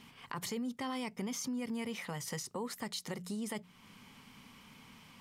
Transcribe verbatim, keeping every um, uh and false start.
a přemítala, jak nesmírně rychle se spousta čtvrtí za